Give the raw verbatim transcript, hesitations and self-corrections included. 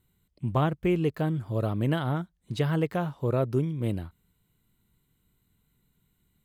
ᱵᱟᱨᱼᱯᱮ ᱞᱮᱠᱟᱱ ᱦᱚᱨᱟ ᱢᱮᱱᱟᱜᱼᱟ ᱾ ᱡᱟᱦᱟᱸᱞᱮᱠᱟ ᱦᱚᱨᱟ ᱫᱩᱧ ᱢᱮᱱᱟ